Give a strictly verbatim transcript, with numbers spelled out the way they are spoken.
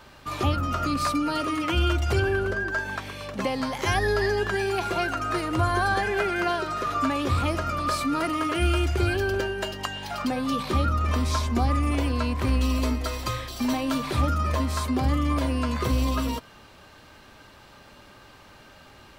حبش مرتين، ده القلب يحب مرة ما يحبش مرتين، ما يحبش مرتين، ما يحبش مرتين.